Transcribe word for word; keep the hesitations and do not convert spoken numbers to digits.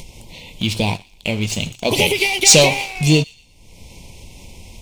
You've got everything. Okay, so the